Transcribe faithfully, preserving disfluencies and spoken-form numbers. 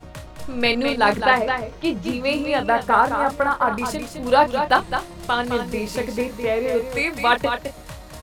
ਮੈਨੂੰ ਲੱਗਦਾ ਹੈ ਕਿ ਜਿਵੇਂ ਹੀ ਅਦਾਕਾਰ ਨੇ ਆਪਣਾ ਆਡੀਸ਼ਨ ਪੂਰਾ ਕੀਤਾ ਤਾਂ ਨਿਰਦੇਸ਼ਕ ਦੇ ਚਿਹਰੇ ਉੱਤੇ ਵੱਟ